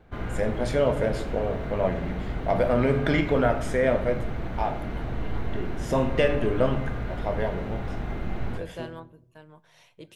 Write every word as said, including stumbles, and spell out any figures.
C'est impressionnant en fait ce qu'on a vu. Avec en un clic, on a accès en fait à des centaines de langues à travers le monde. Totalement, totalement. Et puis